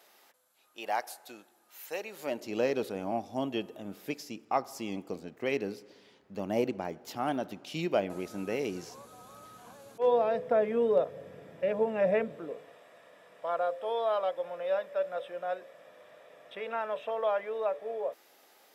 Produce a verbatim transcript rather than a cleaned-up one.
It adds to thirty ventilators and one hundred fifty oxygen concentrators donated by China to Cuba in recent days. Toda esta ayuda es un ejemplo para toda la comunidad internacional. China no solo ayuda a Cuba.